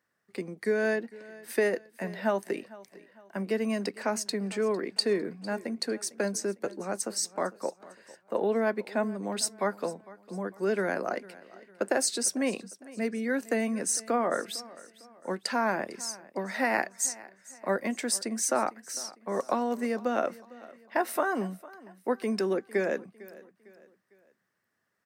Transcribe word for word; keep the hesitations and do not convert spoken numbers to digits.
looking good, fit, and healthy. I'm getting into costume jewelry, too. Nothing too expensive, but lots of sparkle. The older I become, the more sparkle, the more glitter I like. But that's just me. Maybe your thing is scarves, or ties, or hats, or interesting socks, or all of the above. Have fun working to look good.